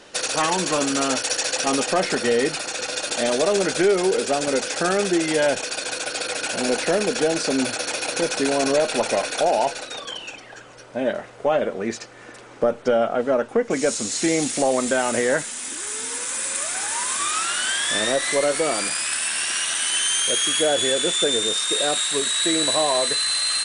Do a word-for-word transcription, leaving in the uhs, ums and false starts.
pounds on, uh, on the pressure gauge. And what I'm going to do is I'm going to turn the uh, I'm going to turn the Jensen fifty-one replica off. There, quiet at least. But uh, I've got to quickly get some steam flowing down here. And that's what I've done. What you got here, this thing is an absolute steam hog.